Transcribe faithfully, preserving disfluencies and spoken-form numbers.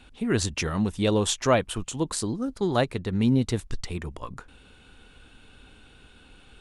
Here is a germ with yellow stripes which looks a little like a diminutive potato bug.